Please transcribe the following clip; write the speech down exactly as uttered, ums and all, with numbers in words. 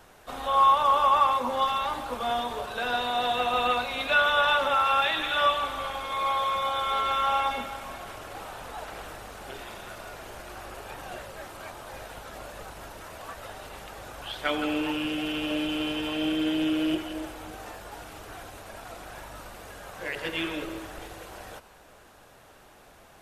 اعتدلوا